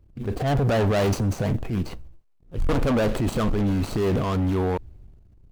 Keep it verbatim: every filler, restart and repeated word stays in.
the Tampa Bay Rays and Saint Pete. I just want to come back to something you said on your